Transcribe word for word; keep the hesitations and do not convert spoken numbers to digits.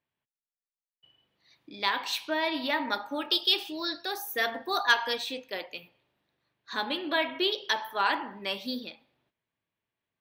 लक्ष्य या मखोटी के फूल तो सबको आकर्षित करते हैं, हमिंग बर्ड भी अपवाद नहीं है।